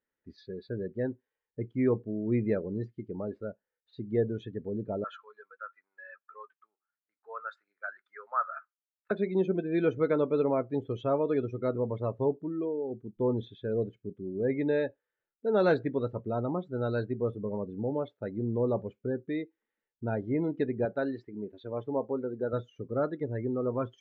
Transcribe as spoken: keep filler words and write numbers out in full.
της Saint Etienne, εκεί όπου ήδη αγωνίστηκε και μάλιστα συγκέντρωσε και πολύ καλά σχόλια μετά την πρώτη του εικόνα στην γαλλική ομάδα. Θα ξεκινήσω με τη δήλωση που έκανε ο Πέντρο Μαρτίν το Σάββατο για τον Σωκράτη Παπασταθόπουλο, όπου τόνισε σε ερώτηση που του έγινε: δεν αλλάζει τίποτα στα πλάνα μας, δεν αλλάζει τίποτα στον προγραμματισμό μας, θα γίνουν όλα όπως πρέπει να γίνουν και την κατάλληλη στιγμή. Θα σεβαστούμε απόλυτα την κατάσταση του Σωκράτη και θα γίνουν όλα βάσει του